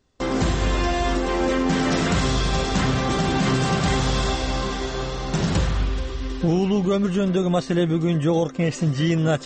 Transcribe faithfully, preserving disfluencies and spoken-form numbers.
Уулуу көмүр жөнүндөгү маселе бүгүн жогорку кеңештин жыйынына